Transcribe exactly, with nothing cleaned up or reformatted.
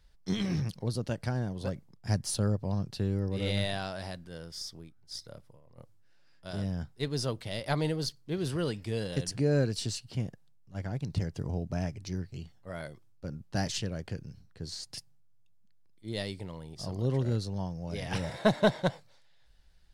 Was it that kind? I was like had syrup on it too, or whatever. Yeah, it had the sweet stuff on it. Uh, yeah, it was okay. I mean, it was it was really good. It's good. It's just you can't like I can tear through a whole bag of jerky, right? But that shit I couldn't because yeah, you can only eat so a little much, right? Goes a long way. Yeah. yeah.